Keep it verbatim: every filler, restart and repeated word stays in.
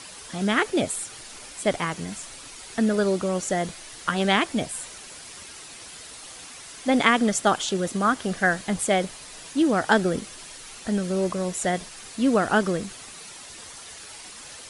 "I am Agnes," said Agnes, and the little girl said, "I am Agnes." Then Agnes thought she was mocking her and said, "You are ugly," and the little girl said, "You are ugly."